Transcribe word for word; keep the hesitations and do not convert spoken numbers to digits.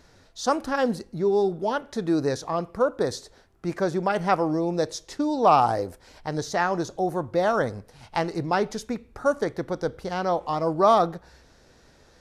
Sometimes you'll want to do this on purpose because you might have a room that's too live and the sound is overbearing, and it might just be perfect to put the piano on a rug